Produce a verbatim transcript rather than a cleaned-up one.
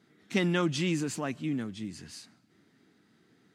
can know Jesus like you know Jesus.